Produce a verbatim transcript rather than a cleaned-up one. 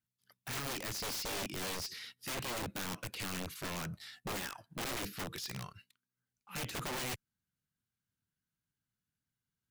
how the S E C is thinking about accounting fraud now. What are they focusing on? I took away